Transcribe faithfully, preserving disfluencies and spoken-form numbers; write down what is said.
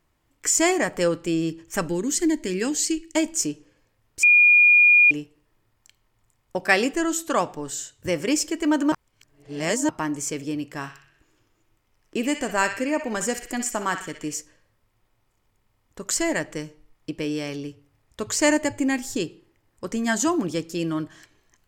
Ξέρατε ότι θα μπορούσε να τελειώσει έτσι. Ο καλύτερος τρόπος δεν βρίσκεται μαντμα... Λες, απάντησε ευγενικά. Είδε τα δάκρυα που μαζεύτηκαν στα μάτια της. Το ξέρατε, είπε η Έλλη. Το ξέρατε από την αρχή, ότι νοιαζόμουν για εκείνον.